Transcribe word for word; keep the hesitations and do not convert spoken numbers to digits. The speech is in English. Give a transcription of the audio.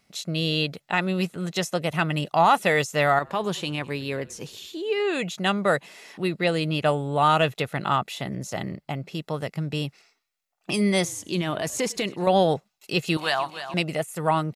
need, I mean, we just look at how many authors there are publishing every year. It's a huge number. We really need a lot of different options and, and people that can be in this, you know, assistant role, if you will. Maybe that's the wrong